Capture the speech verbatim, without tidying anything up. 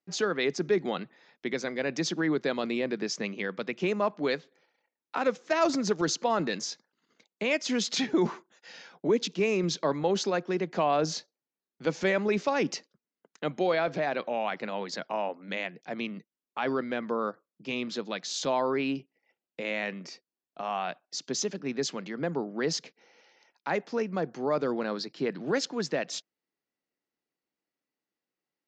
survey. It's a big one because I'm going to disagree with them on the end of this thing here. But they came up with, out of thousands of respondents, answers to which games are most likely to cause the family fight. And boy, I've had, oh, I can always, oh man. I mean, I remember games of like Sorry and uh, specifically this one. Do you remember Risk? I played my brother when I was a kid. Risk was that